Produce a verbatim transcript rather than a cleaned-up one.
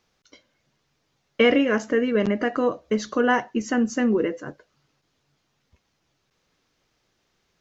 Herri gaztedi benetako eskola izan zen guretzat.